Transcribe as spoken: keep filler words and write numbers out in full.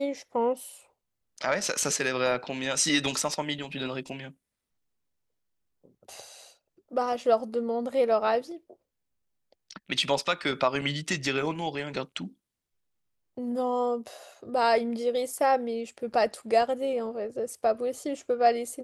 je pense. Ah ouais, ça, ça s'élèverait à combien? Si, donc cinq cents millions, tu donnerais combien? Bah, je leur demanderai leur avis. Mais tu penses pas que par humilité, tu dirais oh non, rien, garde tout? Non, pff, bah, ils me diraient ça, mais je peux pas tout garder, en fait. Ça, c'est pas possible. Je peux pas laisser